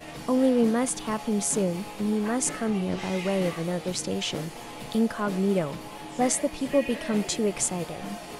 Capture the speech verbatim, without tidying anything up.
Only we must have him soon, and he must come here by way of another station, incognito, lest the people become too excited.